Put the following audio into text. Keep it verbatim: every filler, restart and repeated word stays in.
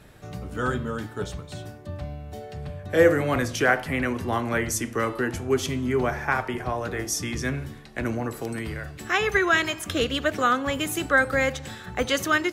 A very Merry Christmas. Hey everyone, it's Jack Kanan with Long Legacy Brokerage, wishing you a happy holiday season and a wonderful new year. Hi everyone, it's Katie with Long Legacy Brokerage. I just wanted to